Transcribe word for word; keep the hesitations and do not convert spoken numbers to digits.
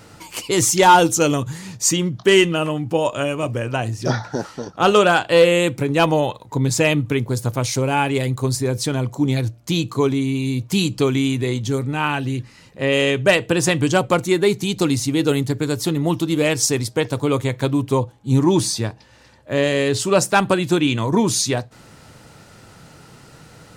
che si alzano, si impennano un po', eh, vabbè dai. Sì. Allora eh, prendiamo come sempre in questa fascia oraria in considerazione alcuni articoli, titoli dei giornali. Eh, beh, per esempio già a partire dai titoli si vedono interpretazioni molto diverse rispetto a quello che è accaduto in Russia. Eh, sulla Stampa di Torino, Russia